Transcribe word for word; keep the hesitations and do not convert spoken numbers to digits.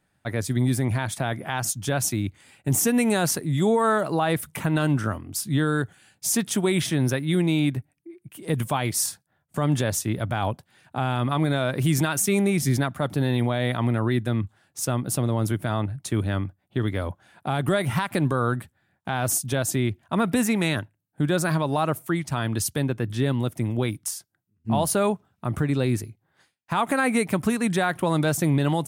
I guess you've been using hashtag Ask Jesse and sending us your life conundrums, your situations that you need advice from Jesse about. Um, I'm going to, he's not seen these. He's not prepped in any way. I'm going to read them, some, some of the ones we found to him. Here we go. Uh, Greg Hackenberg asks Jesse, I'm a busy man who doesn't have a lot of free time to spend at the gym lifting weights. Mm. Also, I'm pretty lazy. How can I get completely jacked while investing minimal